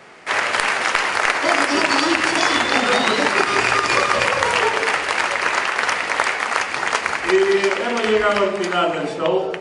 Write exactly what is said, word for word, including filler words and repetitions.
Y hemos llegado al final del show.